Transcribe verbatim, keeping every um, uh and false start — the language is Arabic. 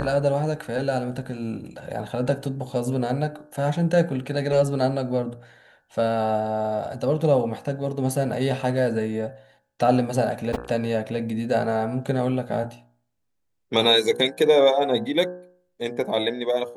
القعدة لوحدك فهي اللي علمتك ال... يعني خلتك تطبخ غصب عنك، فعشان تاكل كده كده غصب عنك برضو. فانت برضو لو محتاج برضو مثلا اي حاجة زي تتعلم مثلا اكلات تانية، اكلات جديدة، انا ممكن اقول لك عادي. ما انا اذا كان كده بقى انا اجيلك، انت تعلمني بقى